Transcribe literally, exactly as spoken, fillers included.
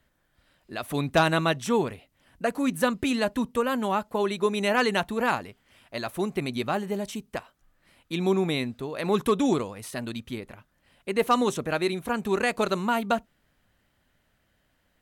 La Fontana Maggiore, da cui zampilla tutto l'anno acqua oligominerale naturale, è la fonte medievale della città. Il monumento è molto duro, essendo di pietra, ed è famoso per aver infranto un record mai battuto.